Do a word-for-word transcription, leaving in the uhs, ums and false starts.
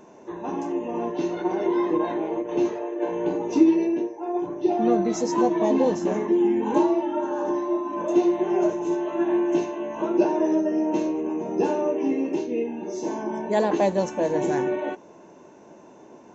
No, this is not palace. Huh? Yalah, pedals, pedals. Huh?